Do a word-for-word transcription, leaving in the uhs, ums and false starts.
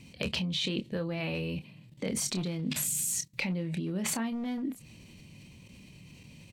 It can shape the way that students kind of view assignments.